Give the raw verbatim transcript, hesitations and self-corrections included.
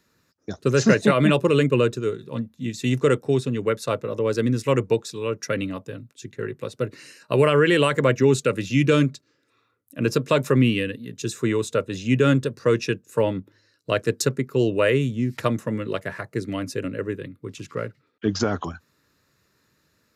Yeah. So that's great. So, I mean, I'll put a link below to the, on you. So you've got a course on your website, but otherwise, I mean, there's a lot of books, a lot of training out there on Security Plus. But uh, what I really like about your stuff is you don't, and it's a plug from me, and it, just for your stuff, is you don't approach it from like the typical way. You come from like a hacker's mindset on everything, which is great. Exactly.